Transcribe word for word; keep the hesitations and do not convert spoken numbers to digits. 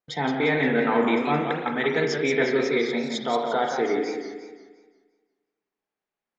Champion in the now defunct American Speed Association Stock Car Series.